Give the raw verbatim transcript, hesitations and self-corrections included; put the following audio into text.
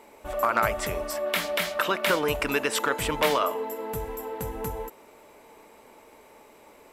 on iTunes. Click the link in the description below.